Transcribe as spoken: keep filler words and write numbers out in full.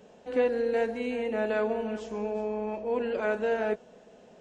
الذين لهم سوء العذاب